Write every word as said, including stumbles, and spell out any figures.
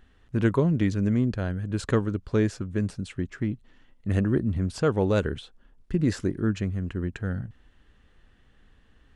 The de Gondis, in the meantime, had discovered the place of Vincent's retreat, and had written him several letters, piteously urging him to return.